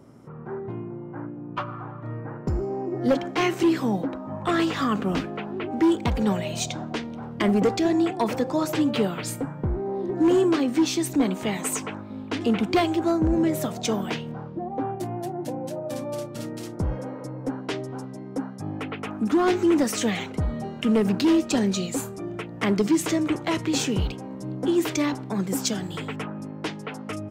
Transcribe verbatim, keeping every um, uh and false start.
Let every hope I harbor be acknowledged, and with the turning of the cosmic gears, may my wishes manifest into tangible moments of joy. Grant me the strength to navigate challenges and the wisdom to appreciate each step on this journey.